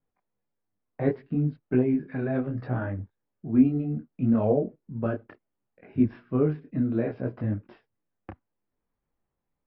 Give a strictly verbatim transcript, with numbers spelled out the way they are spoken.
Atkins played eleven times, winning in all but his first and last attempts.